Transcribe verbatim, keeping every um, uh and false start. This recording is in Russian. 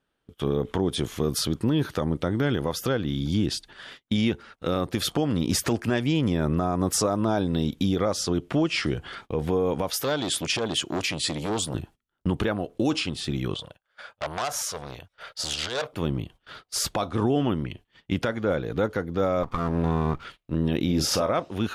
против цветных там, и так далее в Австралии есть. И э, ты вспомни, и столкновения на национальной и расовой почве в, в Австралии случались очень серьезные. Ну, прямо очень серьезные. Массовые, с жертвами, с погромами и так далее. Да, когда там, из араб... в их